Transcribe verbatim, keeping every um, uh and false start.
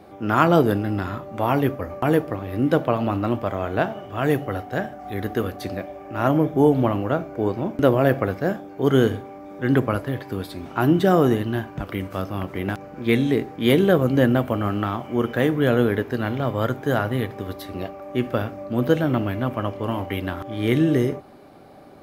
நாலாவது என்னென்னா வாழைப்பழம். வாழைப்பழம் எந்த பழமாக இருந்தாலும் பரவாயில்ல, வாழைப்பழத்தை எடுத்து வச்சுங்க. நார்மல் பூவ பழம் கூட போதும். இந்த வாழைப்பழத்தை ஒரு ரெண்டு பழத்தை எடுத்து வச்சுங்க. அஞ்சாவது என்ன அப்படின்னு பார்த்தோம் அப்படின்னா எள்ளு. எள்ளை வந்து என்ன பண்ணோம்னா ஒரு கைப்பிடி அளவு எடுத்து நல்லா வறுத்து அதை எடுத்து வச்சுங்க. இப்போ முதல்ல நம்ம என்ன பண்ண போகிறோம் அப்படின்னா எள்ளு,